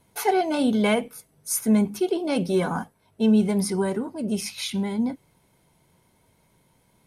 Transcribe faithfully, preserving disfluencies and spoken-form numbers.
Afran-a yella-d s tmentilin-agi, imi d amezwaru i d-yeskecmen